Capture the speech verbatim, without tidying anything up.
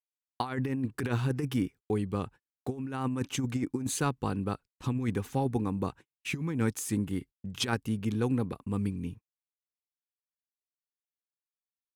ꯑꯥꯔꯗꯦꯟ ꯒ꯭ꯔꯍꯗꯒꯤ ꯑꯣꯏꯕ ꯀꯣꯝꯂꯥ ꯃꯆꯨꯒꯤ ꯎꯟꯁꯥ ꯄꯥꯟꯕ ꯊꯃꯣꯏꯗ ꯐꯥꯎꯕ ꯉꯝꯕ ꯍ꯭ꯌꯨꯃꯦꯅꯣꯏꯗꯁꯤꯡꯒꯤ ꯖꯥꯇꯤꯒꯤ ꯂꯧꯅꯕ ꯃꯃꯤꯡꯅꯤ꯫